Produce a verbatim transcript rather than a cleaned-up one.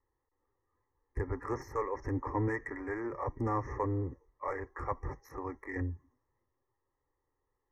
Der Begriff soll auf den Comic Lil Abner von Al Capp zurückgehen.